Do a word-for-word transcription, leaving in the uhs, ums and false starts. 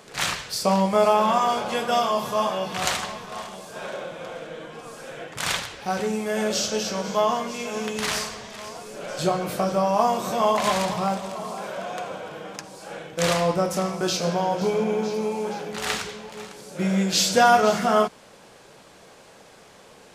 سامرا گدا خواهم حریم عشق شما نیست جان فدا خواهد ارادتم به شما بود بیشتر هم